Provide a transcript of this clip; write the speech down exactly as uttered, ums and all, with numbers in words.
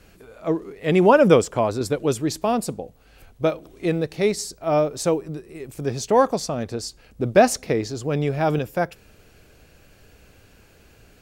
uh, any one of those causes that was responsible. But in the case, uh, so for the historical scientists, the best case is when you have an effect